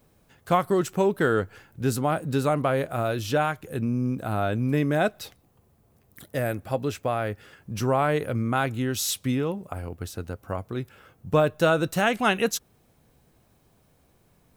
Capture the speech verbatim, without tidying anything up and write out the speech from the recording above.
Cockroach Poker, desi- designed by uh, Jacques uh, Nemeth and published by Dry Magier Spiel. I hope I said that properly. But uh, the tagline, it's